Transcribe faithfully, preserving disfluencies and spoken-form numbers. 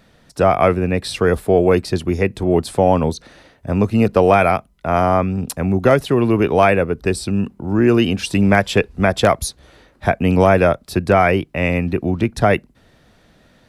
uh, over the next three or four weeks as we head towards finals. And looking at the ladder, um, and we'll go through it a little bit later, but there's some really interesting match matchups happening later today, and it will dictate